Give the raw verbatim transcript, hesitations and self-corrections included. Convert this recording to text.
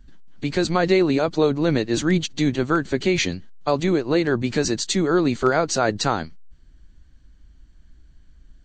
Because my daily upload limit is reached due to vertification, I'll do it later because it's too early for outside time.